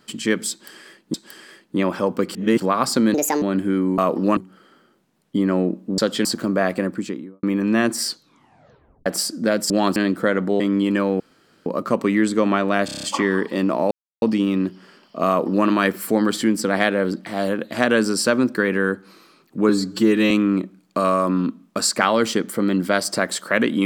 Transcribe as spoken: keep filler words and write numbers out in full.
relationships, you know, help a kid blossom into someone who uh, one, you know, such as to come back and appreciate you. I mean, and that's that's that's one incredible thing. You know, a couple of years ago, my last year in Aldine, uh, one of my former students that I had as, had had as a seventh grader was getting um, a scholarship from Investex Credit Union.